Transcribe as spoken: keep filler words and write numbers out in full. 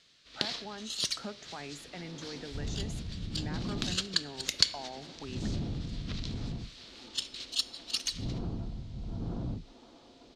Prep once, cook twice, and enjoy delicious, macro-friendly meals all week.